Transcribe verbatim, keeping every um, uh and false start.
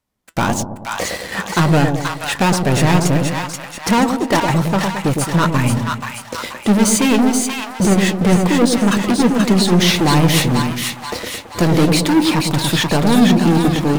Spaß. Aber Spaß beiseite, tauche da einfach jetzt mal ein. Du wirst sehen, der, der Kurs macht immer wieder so Schleifen. Dann denkst du, ich habe was verstanden, irgendwo